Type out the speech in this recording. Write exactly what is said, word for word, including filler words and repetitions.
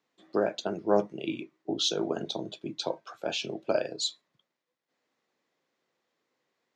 Brett and Rodney also went on to be top professional players.